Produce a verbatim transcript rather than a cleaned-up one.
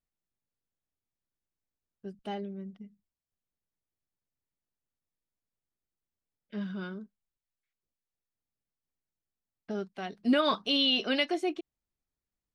Totalmente. Ajá, total. No, y una cosa